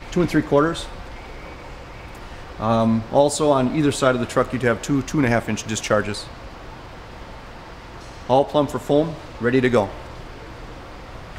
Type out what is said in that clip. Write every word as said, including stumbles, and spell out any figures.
two and three quarters. Um, also on either side of the truck you'd have two two and a half inch discharges. All plumb for foam, ready to go.